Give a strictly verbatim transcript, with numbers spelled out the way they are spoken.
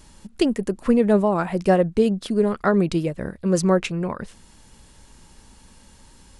I think that the Queen of Navarre had got a big Huguenot army together and was marching north.